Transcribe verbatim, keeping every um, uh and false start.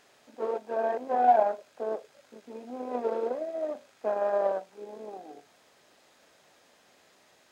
Dodayatu Dini